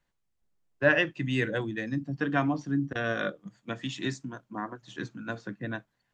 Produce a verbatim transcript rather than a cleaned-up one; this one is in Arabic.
ده عيب كبير قوي، لان انت هترجع مصر انت ما فيش اسم، ما عملتش اسم لنفسك هنا.